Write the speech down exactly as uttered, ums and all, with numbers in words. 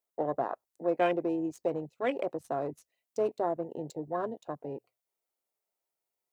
all about. We're going to be spending three episodes deep diving into one topic.